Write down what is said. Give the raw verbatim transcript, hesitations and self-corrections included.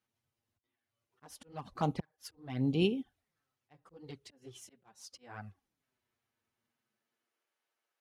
Hast du noch Kontakt zu Mandy?, erkundigte sich Sebastian.